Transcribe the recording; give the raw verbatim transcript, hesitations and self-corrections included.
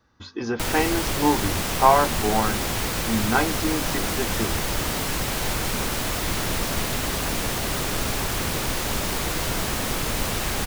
is a famous movie star born in nineteen sixty-two.